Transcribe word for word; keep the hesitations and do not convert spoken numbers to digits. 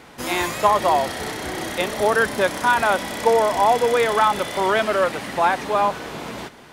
and Sawzalls in order to kind of score all the way around the perimeter of the splash well.